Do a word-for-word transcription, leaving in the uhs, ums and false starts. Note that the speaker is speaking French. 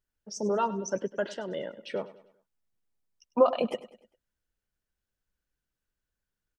cent dollars, bon, ça peut-être pas le faire, mais euh, tu vois. Bon, et t-